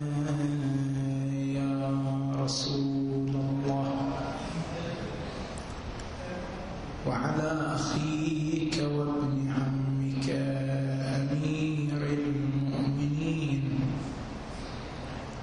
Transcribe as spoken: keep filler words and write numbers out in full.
يا رسول الله وعلى أخيك وابن عمك أمير المؤمنين